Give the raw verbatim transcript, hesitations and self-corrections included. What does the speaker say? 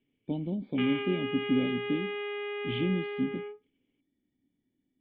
Pendant sa montée en popularité, Génocide!